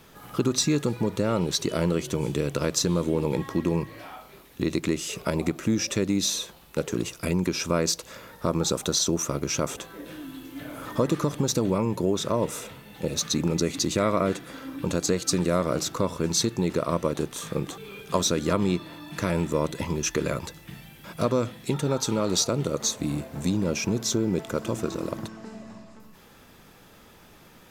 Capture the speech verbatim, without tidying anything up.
Reduziert und modern ist die Einrichtung in der Dreizimmerwohnung in Pudong. Lediglich einige Plüschteddys, natürlich eingeschweißt, haben es auf das Sofa geschafft. Heute kocht Mister Wang groß auf. Er ist siebenundsechzig Jahre alt und hat sechzehn Jahre als Koch in Sydney gearbeitet und außer Yummy kein Wort Englisch gelernt. Aber internationale Standards wie Wiener Schnitzel mit Kartoffelsalat.